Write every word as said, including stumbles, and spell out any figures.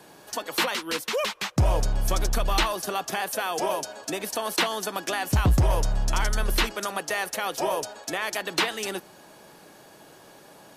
Fucking flight risk. Whoa, fuck a couple hoes till I pass out. Whoa, niggas throwing stones at my glass house. Whoa, I remember sleeping on my dad's couch. Whoa, now I got the Bentley in the